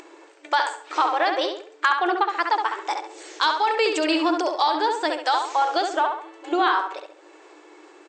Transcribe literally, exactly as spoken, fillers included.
बस खबर भी आपण को हाथ पाते आपण भी जोड़ी हंतु अर्गस सहित अर्गस रो नुआ अपडेट।